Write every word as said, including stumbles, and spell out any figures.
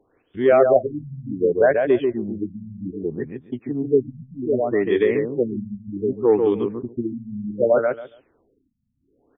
Rüyada dertleştiğinizi bildiğiniz, içinizde olan şeyleri en sonunda olduğunu fikirleriniz olarak